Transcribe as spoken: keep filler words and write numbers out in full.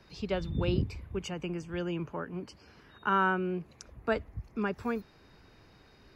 He does weight, which I think is really important. Um, but my point